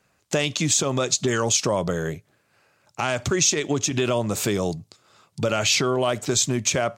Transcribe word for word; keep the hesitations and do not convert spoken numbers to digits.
Thank you so much, Darryl Strawberry. I appreciate what you did on the field, but I sure like this new chapter